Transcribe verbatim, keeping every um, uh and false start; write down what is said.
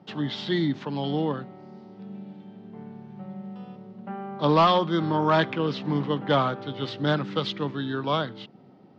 to receive from the Lord. Allow the miraculous move of God to just manifest over your lives.